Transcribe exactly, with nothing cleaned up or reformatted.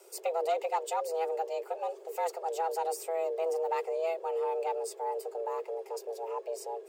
So people do pick up jobs and you haven't got the equipment. The first couple of jobs I just threw bins in the back of the ute, went home, gave them a spray and took them back, and the customers were happy. So